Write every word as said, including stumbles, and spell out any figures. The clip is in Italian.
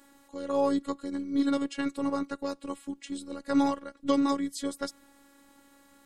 eroico che nel millenovecentonovantaquattro fu ucciso dalla camorra. Don Maurizio sta